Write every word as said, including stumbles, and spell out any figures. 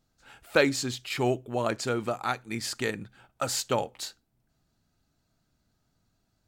Faces chalk white over acne skin are stopped.